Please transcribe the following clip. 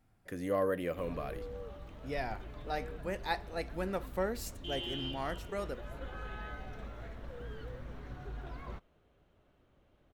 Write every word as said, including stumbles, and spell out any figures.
because you're already a homebody. Yeah, like when I like when the first like in March, bro. The